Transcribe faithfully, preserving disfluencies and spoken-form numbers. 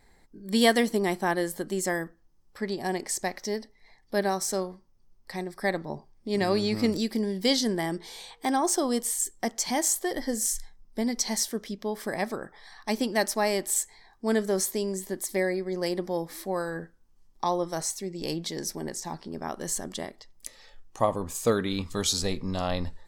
The other thing I thought is that these are pretty unexpected, but also kind of credible. You know, mm-hmm. you can you can envision them. And also it's a test that has been a test for people forever. I think that's why it's one of those things that's very relatable for all of us through the ages when it's talking about this subject. Proverb thirty, verses eight and nine.